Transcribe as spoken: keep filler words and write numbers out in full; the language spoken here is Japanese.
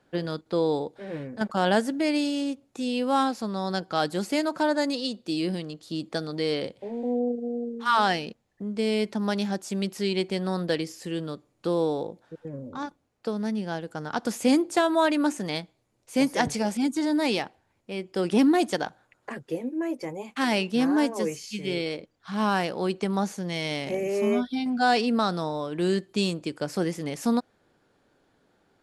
るのと、うん。なんかラズベリーティーは、そのなんか女性の体にいいっていう風に聞いたので、おー。はい。で、たまに蜂蜜入れて飲んだりするのと、うん。あと何があるかな。あと煎茶もありますね。あ、煎茶、あ、違う、せん、煎茶じゃないや。えっと、玄米茶だ。あ、玄米茶ね。はい、玄米茶好まあ、美味しい。きで、はい、置いてますへね。そのえ。辺が今のルーティーンっていうか、そうですね。その